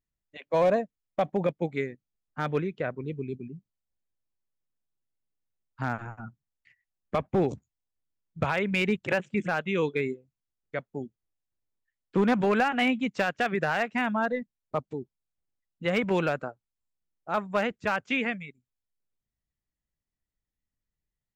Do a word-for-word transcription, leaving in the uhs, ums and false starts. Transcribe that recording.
एक और है पप्पू गप्पू के। हाँ बोलिए, क्या बोलिए बोलिए बोलिए। हाँ हाँ हाँ। पप्पू, भाई मेरी क्रश की शादी हो गई है। गप्पू, तूने बोला नहीं कि चाचा विधायक हैं हमारे। पप्पू, यही बोला था। अब वह चाची है मेरी।